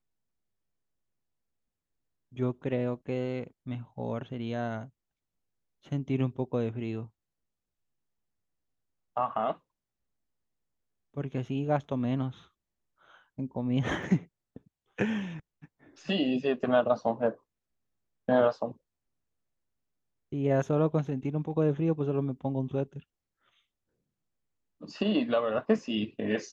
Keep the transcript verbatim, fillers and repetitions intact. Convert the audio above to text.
Yo creo que mejor sería sentir un poco de frío, Ajá. porque así gasto menos en comida. Sí, sí, tienes razón, Ger, tienes razón. Y ya solo con sentir un poco de frío, pues solo me pongo un suéter. Sí, la verdad que sí, es